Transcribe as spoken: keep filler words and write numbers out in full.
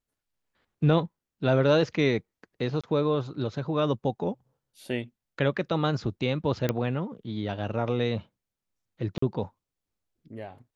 No, la verdad es que esos juegos los he jugado poco. Sí. Creo que toman su tiempo ser bueno y agarrarle el truco. Ya.